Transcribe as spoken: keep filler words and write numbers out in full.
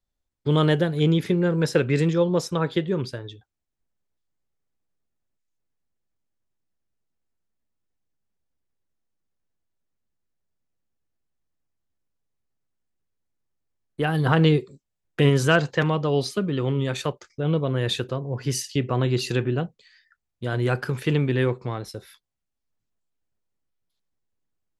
Buna neden? En iyi filmler mesela birinci olmasını hak ediyor mu sence? Yani hani benzer temada olsa bile onun yaşattıklarını bana yaşatan, o hissi bana geçirebilen yani yakın film bile yok maalesef.